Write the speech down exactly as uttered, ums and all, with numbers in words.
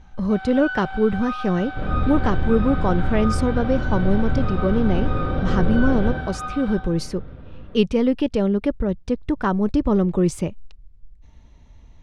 হোটেলৰ কাপোৰ ধোৱা সেৱাই মোৰ কাপোৰবোৰ কনফাৰেন্সৰ বাবে সময়মতে দিবনে নাই ভাবি মই অলপ অস্থিৰ হৈ পৰিছোঁ। এতিয়ালৈকে তেওঁলোকে প্ৰত্যেকটো কামতেই পলম কৰিছে।